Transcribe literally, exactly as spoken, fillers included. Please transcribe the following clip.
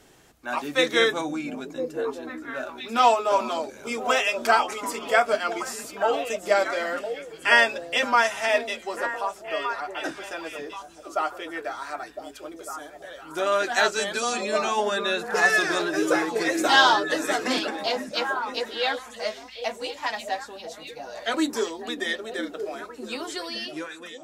Now, did I figured, you give her weed with intention? No, no, no. We went and got weed together, and we smoked together. And in my head, it was a possibility. I, I didn't percentage it, so I figured that I had like me twenty percent. Dog, as a dude, you know when there's possibilities. No, this is the thing. If if if you're if, if we've had a sexual history together, and we do, we did, we did at the point. Usually.